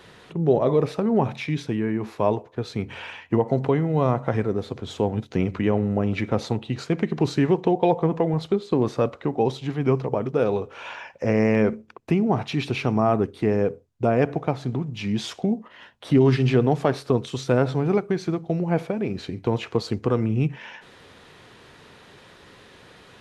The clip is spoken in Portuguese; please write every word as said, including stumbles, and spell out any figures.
Muito bom. Agora, sabe um artista, e aí eu falo, porque assim, eu acompanho a carreira dessa pessoa há muito tempo e é uma indicação que sempre que possível eu tô colocando para algumas pessoas, sabe? Porque eu gosto de vender o trabalho dela. É, tem um artista chamada que é da época assim do disco, que hoje em dia não faz tanto sucesso, mas ela é conhecida como referência. Então, tipo assim, pra mim,